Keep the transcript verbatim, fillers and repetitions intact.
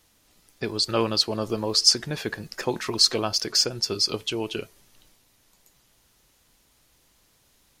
It was known as one of the most significant cultural scholastic centers of Georgia.